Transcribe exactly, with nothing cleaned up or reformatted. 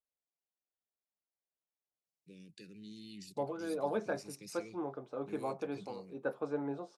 Bon, permis, je sais Bon, pas en je sais vrai en pas vrai, c'est comment ça se accessible passera. facilement comme ça. OK, bah, Ouais, pourquoi pas, intéressant et ouais. ta troisième maison,